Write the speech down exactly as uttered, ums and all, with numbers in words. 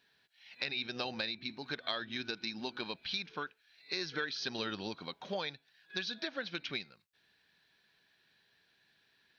And even though many people could argue that the look of a peatfort is very similar to the look of a coin, there's a difference between them.